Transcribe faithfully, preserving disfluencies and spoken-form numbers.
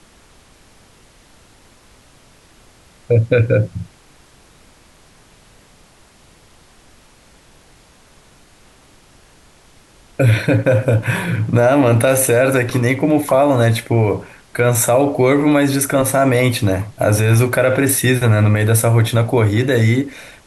Não, mano, tá certo. É que nem como falam, né? Tipo, cansar o corpo, mas descansar a mente, né? Às vezes o cara precisa, né? No meio dessa rotina corrida aí.